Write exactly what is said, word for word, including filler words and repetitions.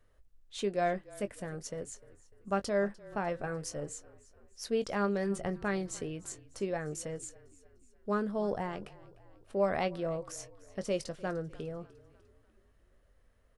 Sugar, six ounces. Butter, five ounces. Sweet almonds and pine seeds, two ounces. One whole egg. Four egg yolks. A taste of lemon peel.